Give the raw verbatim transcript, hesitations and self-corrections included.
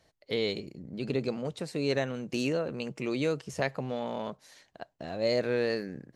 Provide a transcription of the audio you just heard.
Eh, yo creo que muchos se hubieran hundido, me incluyo, quizás como a- haber